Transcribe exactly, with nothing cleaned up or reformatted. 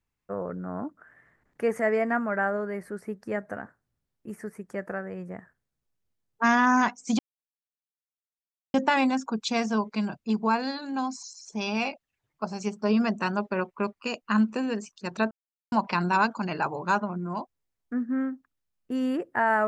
o no, que se había enamorado de su psiquiatra y su psiquiatra de ella. Ah, sí, yo, yo también escuché eso, que no- igual no sé, o sea, si estoy inventando, pero creo que antes del psiquiatra como que andaba con el abogado, ¿no? Ujú. Y